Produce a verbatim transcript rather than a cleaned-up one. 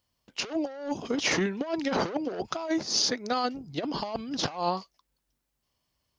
早我去荃灣嘅享和街食晏飲下午茶